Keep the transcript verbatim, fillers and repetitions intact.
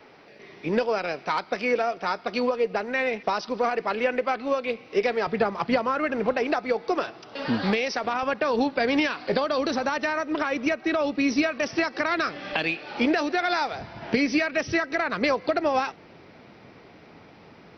ඉන්නකො අර තාත්තා කියලා තාත්තා කිව්වාගේ දන්නේ නැනේ. පාස්කු ප්‍රහාරේ පල්ලි යන්න එපා කිව්වාගේ. ඒක මේ අපිට අපි අමාරුවෙටනේ පොඩ්ඩක් ඉන්න අපි ඔක්කොම. මේ සභාවට ඔහු පැමිණියා. එතකොට ඔහුට සදාචාරාත්මක අයිතියක් තියෙනවා. ඔහු පී සී ආර් ටෙස්ට් එකක් කරා නම්. හරි. ඉන්න හුදකලාව. පී සී ආර් ටෙස්ට් එකක් කරා නම් මේ ඔක්කොටම